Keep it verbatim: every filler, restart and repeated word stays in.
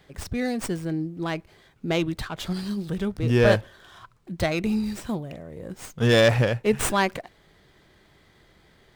experiences and like maybe touch on it a little bit. Yeah. But dating is hilarious. Yeah. It's like